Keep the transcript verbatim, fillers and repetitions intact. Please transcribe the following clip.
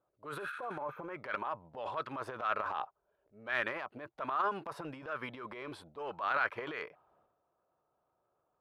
گزشتہ موسم گرما بہت مزیدار رہا۔ میں نے اپنے تمام پسندیدہ ویڈیو گیمز دوبارہ کھیلے۔